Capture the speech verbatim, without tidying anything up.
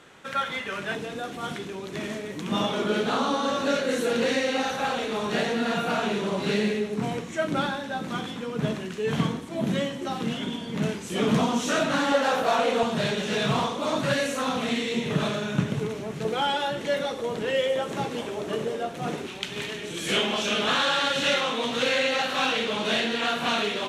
Sur mon chemin, la Paris-Londaine, j'ai rencontré sans rire. Sur mon chemin, j'ai rencontré la Paris-Londaine, la Paris-Londaine. Sur mon chemin, j'ai rencontré la Paris-Londaine, la Paris-Londaine.